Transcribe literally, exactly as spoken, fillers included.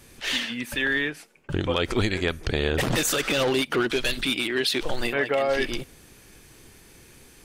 P E series. You're likely to get banned. It's like an elite group of N P E'ers who only hey like guys. N P E.